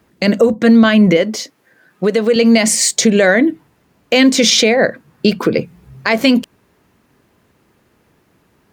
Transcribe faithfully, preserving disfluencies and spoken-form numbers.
and open-minded with a willingness to learn and to share equally. I think